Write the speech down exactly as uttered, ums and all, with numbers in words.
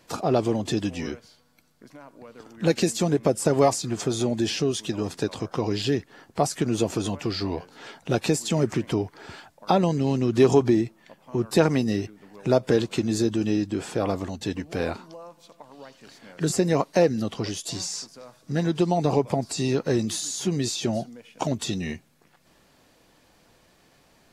à la volonté de Dieu. La question n'est pas de savoir si nous faisons des choses qui doivent être corrigées, parce que nous en faisons toujours. La question est plutôt, allons-nous nous dérober ou terminer l'appel qui nous est donné de faire la volonté du Père? Le Seigneur aime notre justice, mais nous demande un repentir et une soumission continue.